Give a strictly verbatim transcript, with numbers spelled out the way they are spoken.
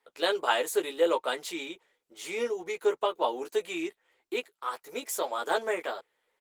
तल्यान भायर सरिल्ल्या लोकांची जीण उबी करपाक वावुरतकीर एक आत्मीक समाधान मेळटा.